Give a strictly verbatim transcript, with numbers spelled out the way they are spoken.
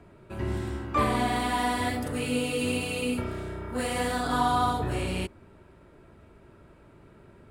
And we will always